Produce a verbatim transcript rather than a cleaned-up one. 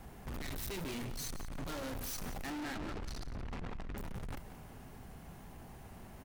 amphibians, birds, and mammals.